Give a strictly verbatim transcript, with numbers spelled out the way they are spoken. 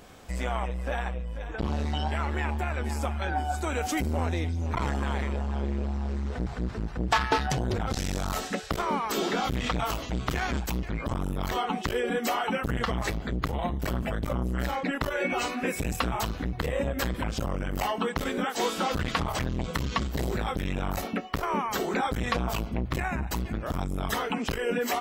Yeah, yeah, me I tell them something. Studio three forty, hard night. Pura vida, ah, pura vida, yeah. I'm chilling by the river. Walk perfect coffee. I'll be brave and my sister. Yeah, make a show them how we do in la Costa Rica. Pura vida, ah, pura vida, yeah. I'm chilling by